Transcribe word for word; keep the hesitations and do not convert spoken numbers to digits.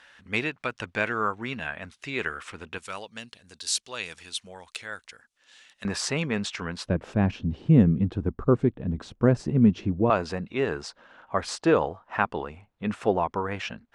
made it but the better arena and theater for the development and the display of his moral character. And the same instruments that fashioned him into the perfect and express image he was and is are still, happily, in full operation.